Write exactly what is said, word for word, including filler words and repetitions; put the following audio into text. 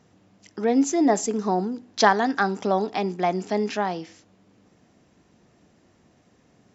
Renci Nursing Home, Jalan Angklong and Blandford Drive.